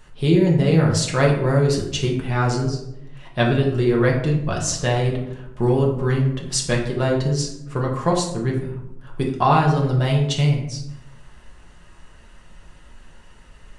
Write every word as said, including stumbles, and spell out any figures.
Here and there are straight rows of cheap houses, evidently erected by staid, broad-brimmed speculators from across the river, with eyes on the main chance.